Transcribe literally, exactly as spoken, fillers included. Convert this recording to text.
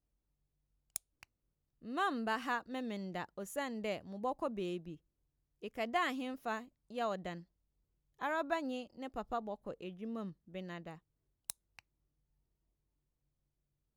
Mamba ha memenda osiandɛ mobɔkɔ beebi. Eka dɛ ahemfa yɛ wo dan. Araba nye ne papa bɔkɔ edwuma mu benada.